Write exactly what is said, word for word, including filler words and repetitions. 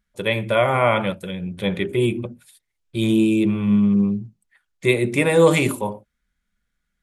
treinta años, treinta, treinta y pico. Y mm, ti- tiene dos hijos.